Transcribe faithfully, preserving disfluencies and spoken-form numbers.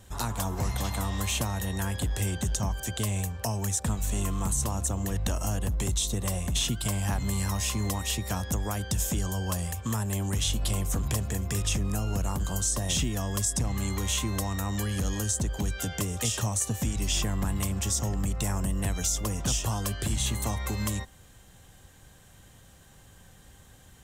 I got work like I'm Rashad and I get paid to talk the game. Always comfy in my slots, I'm with the other bitch today. She can't have me how she wants, she got the right to feel away. My name Rich, she came from pimpin', bitch, you know what I'm gon' say. She always tell me what she want, I'm realistic with the bitch. It costs a fee to share my name, just hold me down and never switch. The Polly P, she fuck with me